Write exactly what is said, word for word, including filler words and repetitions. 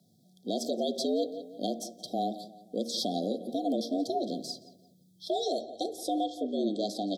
Let's get right to it. Let's talk with Charlotte about emotional intelligence. Charlotte, thanks so much for being a guest on the